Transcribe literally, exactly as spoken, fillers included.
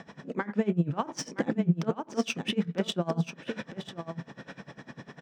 maar ik weet niet wat. Maar ik weet niet dat, wat. Dat is op zich best wel, dat is op zich best wel